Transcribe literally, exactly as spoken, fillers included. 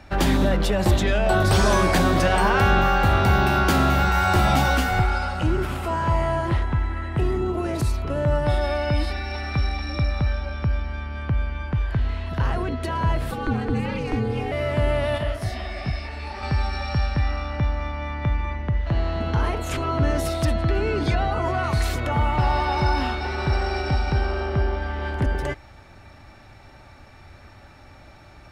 that just just won't come down. In fire, in whispers, I would die for a million years. I promised to be your rock star, but